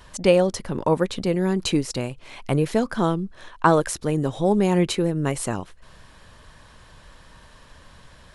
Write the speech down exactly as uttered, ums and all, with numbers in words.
Dale to come over to dinner on Tuesday, and if he'll come, I'll explain the whole matter to him myself.